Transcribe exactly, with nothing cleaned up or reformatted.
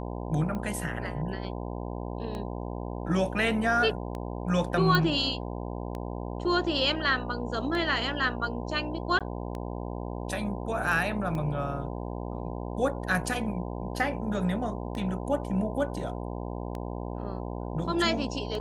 bốn năm cây sả này. Này. Ừ. Luộc lên nhá. Thế luộc tầm chua thì chua thì em làm bằng giấm hay là em làm bằng chanh với quất? Chanh quất à, em làm bằng uh, quất à chanh chanh cũng được, nếu mà tìm được quất thì mua quất chị ạ. Ừ. Hôm nay thì chị lại